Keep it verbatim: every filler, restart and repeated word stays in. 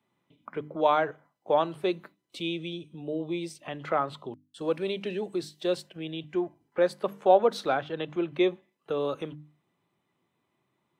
require config, T V, movies and transcode. So what we need to do is just we need to press the forward slash and it will give the